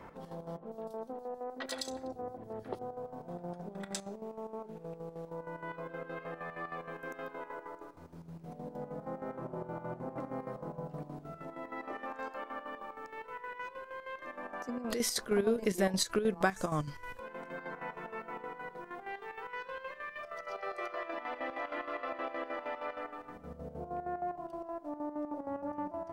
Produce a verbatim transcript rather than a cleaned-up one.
This screw is then screwed back on.